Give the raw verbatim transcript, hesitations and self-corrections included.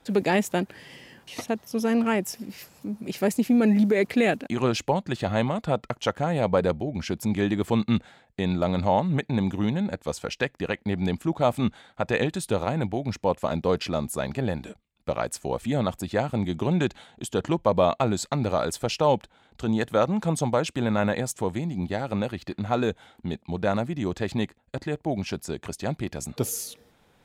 zu begeistern. Es hat so seinen Reiz. Ich weiß nicht, wie man Liebe erklärt. Ihre sportliche Heimat hat Akçakaya bei der Bogenschützengilde gefunden. In Langenhorn, mitten im Grünen, etwas versteckt direkt neben dem Flughafen, hat der älteste reine Bogensportverein Deutschlands sein Gelände. Bereits vor vierundachtzig Jahren gegründet, ist der Club aber alles andere als verstaubt. Trainiert werden kann zum Beispiel in einer erst vor wenigen Jahren errichteten Halle mit moderner Videotechnik, erklärt Bogenschütze Christian Petersen. Das